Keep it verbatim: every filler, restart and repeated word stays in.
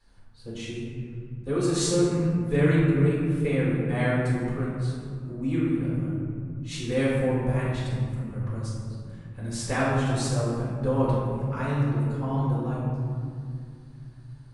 said she. "There was a certain very great fairy married to a prince who wearied of her. She therefore banished him from her presence, and established herself at Dodon in the island of Calm Delight.